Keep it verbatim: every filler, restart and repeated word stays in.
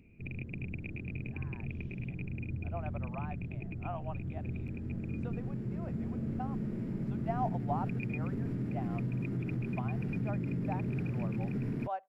I don't have an arrive can. I don't want to get it either. So they wouldn't do it. They wouldn't come. So now a lot of the barriers are down. We can finally start getting back to normal. But